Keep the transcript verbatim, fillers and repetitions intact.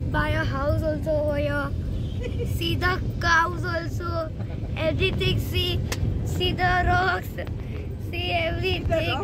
Buy a house also over here. See the cows also. Everything. See, see the rocks. See everything.